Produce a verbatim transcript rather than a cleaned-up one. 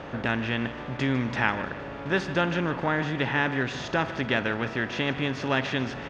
Dungeon Doom Tower. This dungeon requires you to have your stuff together with your champion selections